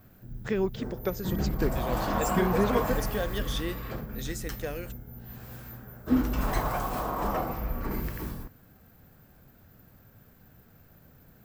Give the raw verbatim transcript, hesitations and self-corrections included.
prérequis pour percer sur TikTok. Est-ce que, est-ce que, est-ce que Amir, j'ai, j'ai cette carrure?